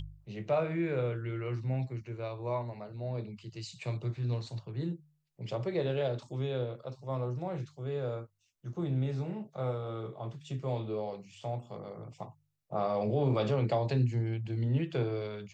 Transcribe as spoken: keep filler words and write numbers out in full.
J'ai pas eu euh, le logement que je devais avoir normalement et donc qui était situé un peu plus dans le centre-ville. Donc j'ai un peu galéré à trouver, euh, à trouver un logement et j'ai trouvé euh, du coup une maison euh, un tout petit peu en dehors du centre. euh, Enfin, à- en gros, on va dire une quarantaine du- de minutes euh,